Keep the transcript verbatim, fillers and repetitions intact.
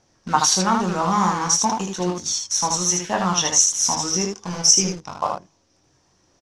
Marcelin demeura un instant étourdi, sans oser faire un geste, sans oser prononcer une parole.